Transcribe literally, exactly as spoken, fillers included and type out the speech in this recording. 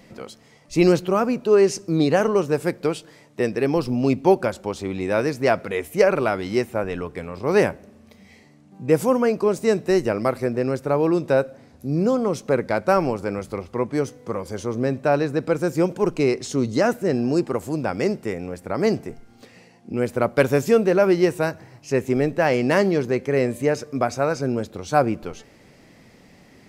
Si nuestro hábito es mirar los defectos, tendremos muy pocas posibilidades de apreciar la belleza de lo que nos rodea. De forma inconsciente y al margen de nuestra voluntad, no nos percatamos de nuestros propios procesos mentales de percepción porque subyacen muy profundamente en nuestra mente. Nuestra percepción de la belleza se cimenta en años de creencias basadas en nuestros hábitos.